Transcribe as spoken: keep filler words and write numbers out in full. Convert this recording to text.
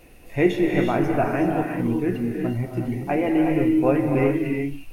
Fälschlicherweise der Eindruck vermittelt, man hätte die eierlegende Wollmilchsau